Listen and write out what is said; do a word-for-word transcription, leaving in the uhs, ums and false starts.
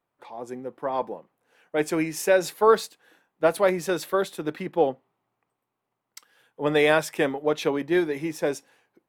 causing the problem, right? So he says first, that's why he says first to the people, when they ask him, what shall we do? That he says,